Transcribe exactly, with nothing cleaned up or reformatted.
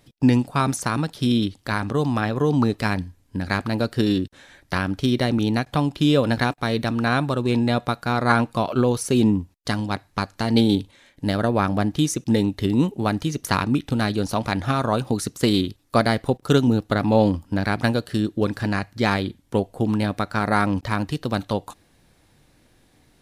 อีกหนึ่งความสามัคคีการร่วมไม้ร่วมมือกันนะครับนั่นก็คือตามที่ได้มีนักท่องเที่ยวนะครับไปดำน้ำบริเวณแนวปะการังเกาะโลซินจังหวัดปัตตานีในระหว่างวันที่สิบเอ็ดถึงวันที่สิบสามมิถุนายนสองพันห้าร้อยหกสิบสี่ก็ได้พบเครื่องมือประมงนะครับนั่นก็คืออวนขนาดใหญ่ปกคลุมแนวปะการังทางทิศตะวันตก